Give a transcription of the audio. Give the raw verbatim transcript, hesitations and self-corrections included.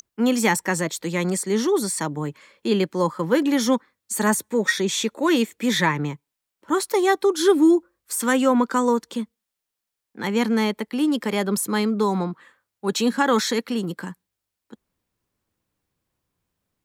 Нельзя сказать, что я не слежу за собой или плохо выгляжу с распухшей щекой и в пижаме. Просто я тут живу в своем околотке. Наверное, эта клиника рядом с моим домом очень хорошая клиника.